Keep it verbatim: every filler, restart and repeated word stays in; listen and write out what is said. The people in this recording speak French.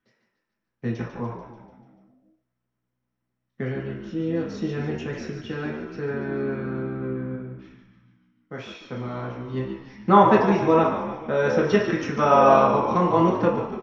J'allais dire quoi? Ce que j'allais dire, si jamais tu accèdes direct, euh... wesh, ça m'a, j'ai oublié. Non, en fait, oui, voilà. Euh, ça veut dire que tu vas reprendre en octobre.